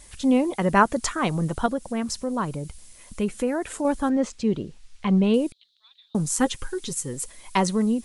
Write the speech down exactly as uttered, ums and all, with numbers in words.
Afternoon, at about the time when the public lamps were lighted, they fared forth on this duty, and made and brought home such purchases as were needful